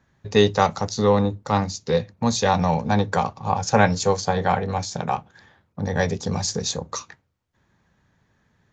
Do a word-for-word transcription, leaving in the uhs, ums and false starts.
ていた活動に関して、もしあの何かあさらに詳細がありましたら、お願いできますでしょうか。